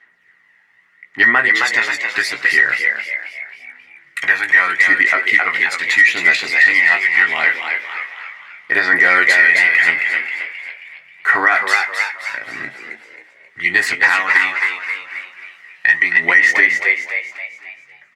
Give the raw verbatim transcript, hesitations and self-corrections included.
Your money Your just money doesn't disappear. disappear. It doesn't go to the upkeep of an institution that's just hanging out of your life. It doesn't go to any kind of corrupt um, municipality and being wasted.